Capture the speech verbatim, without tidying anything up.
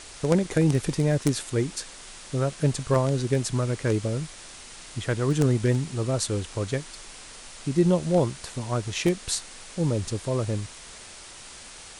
But when it came to fitting out his fleet, with that enterprise against Maracaibo, which had originally been Levasseur's project, he did not want for either ships or men to follow him.